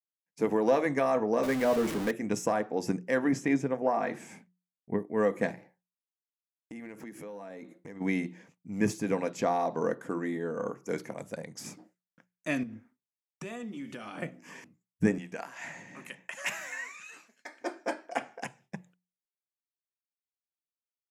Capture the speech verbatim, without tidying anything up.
So if we're loving God, we're loving others, we're making disciples in every season of life, we're, we're okay. Even if we feel like maybe we missed it on a job or a career or those kind of things. And then you die. Then you die. Okay.